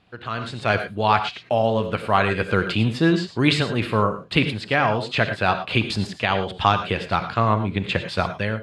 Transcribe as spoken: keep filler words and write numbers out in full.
time since I've watched all of the Friday the thirteenths. Recently for Tapes and Scowls, check us out, capes and scowls podcast dot com. You can check us out there.